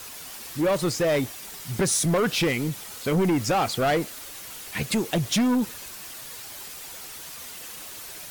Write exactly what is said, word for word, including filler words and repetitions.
We also say besmirching. So who needs us, right? I do, I do.